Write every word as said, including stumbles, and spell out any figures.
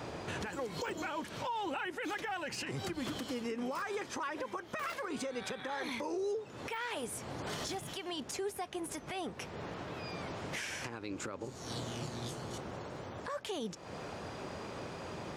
That'll wipe out all life in the galaxy! Then why are you trying to put batteries in it, you darn fool? Guys, just give me two seconds to think. Having trouble? Okay.